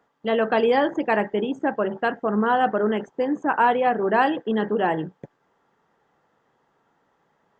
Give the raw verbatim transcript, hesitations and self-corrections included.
La localidad se caracteriza por estar formada por una extensa área rural y natural.